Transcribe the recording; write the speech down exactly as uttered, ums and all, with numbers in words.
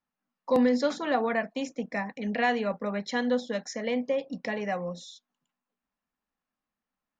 Comenzó su labor artística en radio aprovechando su excelente y cálida voz.